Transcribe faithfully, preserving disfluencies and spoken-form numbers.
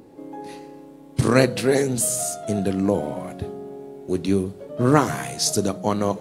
Brethren in the Lord, would you rise to the honor